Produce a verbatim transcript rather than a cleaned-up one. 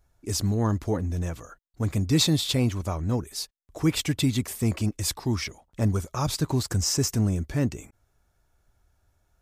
is more important than ever. When conditions change without notice, quick strategic thinking is crucial. And with obstacles consistently impending,